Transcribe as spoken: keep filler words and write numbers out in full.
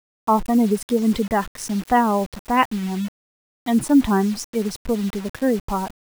Often it is given to ducks and fowl to fatten them, and sometimes it is put into the curry pot.